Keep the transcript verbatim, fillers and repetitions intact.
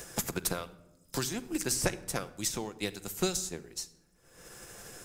for the town, presumably the same town we saw at the end of the first series.